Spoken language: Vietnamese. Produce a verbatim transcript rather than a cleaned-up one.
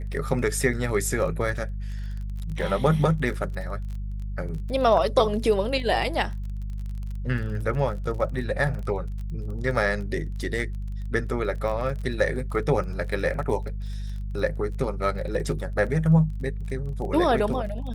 kiểu không được siêng như hồi xưa ở quê thôi, kiểu nó bớt bớt đi phần nào ấy. Ừ. Nhưng mà mỗi tuần trường vẫn đi lễ nha. Ừ, đúng rồi, tôi vẫn đi lễ hàng tuần. Ừ, nhưng mà để chỉ đi bên tôi là có cái lễ cuối tuần là cái lễ bắt buộc ấy. Lễ cuối tuần và ngày lễ chủ nhật, bà biết đúng không? Biết cái vụ Đúng lễ rồi, cuối đúng tuần. rồi, đúng rồi.